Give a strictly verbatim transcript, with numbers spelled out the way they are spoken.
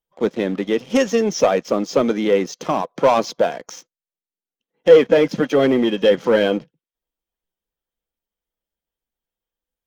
with him to get his insights on some of the A's top prospects. Hey, thanks for joining me today, friend.